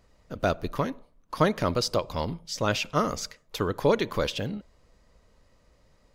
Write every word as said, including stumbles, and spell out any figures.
about Bitcoin, coincompass dot com slash ask to record your question